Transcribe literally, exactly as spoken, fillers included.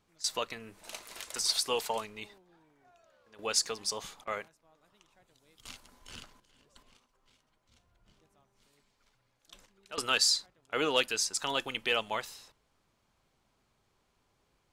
This fucking this slow falling knee. And then West kills himself. Alright. That was nice. I really like this. It's kinda like when you bait on Marth.